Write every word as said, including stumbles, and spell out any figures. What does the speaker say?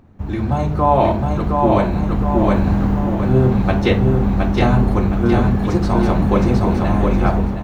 หรือไม่ก็ไม่ก็รบกวนรบกวนเพิ่มบัดเจ็ตเพิ่มบัดเจ็ตคนเพิ่มอีกสักสองสามคนสักสองสามคนครับ